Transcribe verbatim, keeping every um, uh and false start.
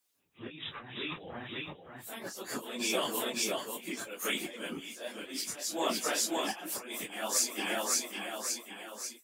Thanks for calling me on. Calling me on. You could have read it. Please press one. Press one. For anything else. Anything else. Anything else. Anything else.